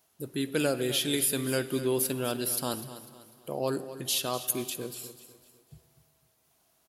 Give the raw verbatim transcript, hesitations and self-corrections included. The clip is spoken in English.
The people are racially similar to those in Rajasthan, tall with sharp features.